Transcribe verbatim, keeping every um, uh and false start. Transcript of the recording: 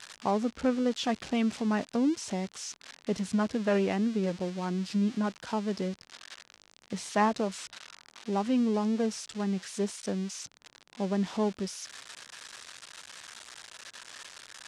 All the privilege I claim for my own sex, it is not a very enviable one, you need not covet it, is that of loving longest when existence or when hope is